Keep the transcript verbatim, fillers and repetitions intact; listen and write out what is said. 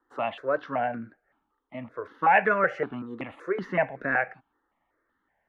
slash let's run. And for five dollars shipping, you get a free sample pack